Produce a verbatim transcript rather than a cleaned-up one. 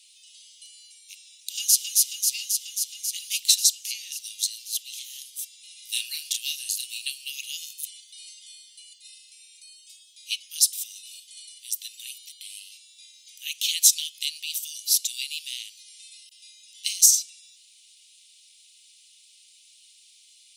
Us, us, us, us, us, us. It makes us bear those ills we have, then run to others that we know not of. It must follow, as the night the day. I canst not then be false to any man. This